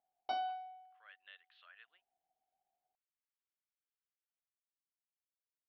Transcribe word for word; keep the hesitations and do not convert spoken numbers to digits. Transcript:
cried Ned excitedly.